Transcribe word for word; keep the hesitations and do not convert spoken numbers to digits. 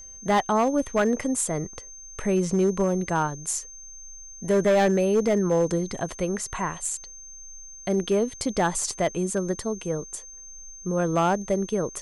that all with one consent praise newborn gods, though they are made and moulded of things past, and give to dust that is a little guilt more laud than guilt